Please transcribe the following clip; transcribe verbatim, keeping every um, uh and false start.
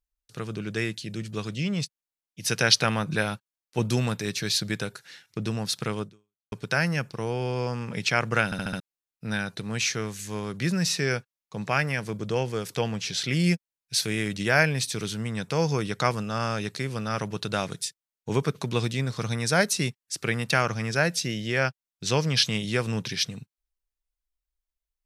з приводу людей, які йдуть в благодійність. І це теж тема для подумати. Я щось собі так подумав з приводу питання про ейч ар-бренд. Тому що в бізнесі компанія вибудовує в тому числі своєю діяльністю розуміння того, яка вона, який вона роботодавець. У випадку благодійних організацій сприйняття організації є зовнішнє і є внутрішнім.